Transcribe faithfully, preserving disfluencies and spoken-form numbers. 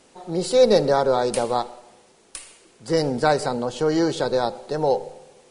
未成年である間は全財産の所有者であっても